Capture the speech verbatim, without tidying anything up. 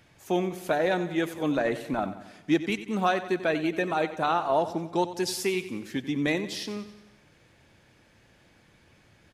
feiern wir Fronleichnam. Wir bitten heute bei jedem Altar auch um Gottes Segen für die Menschen,